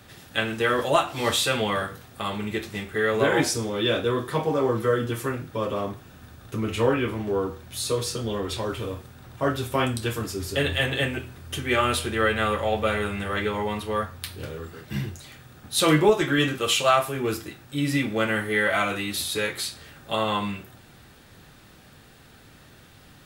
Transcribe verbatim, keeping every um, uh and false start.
And they're a lot more similar um, when you get to the Imperial level. Very similar, yeah. There were a couple that were very different, but um, the majority of them were so similar it was hard to hard to find differences in. And, and, and to be honest with you right now, they're all better than the regular ones were. Yeah, they were great. So we both agreed that the Schlafly was the easy winner here out of these six. Um,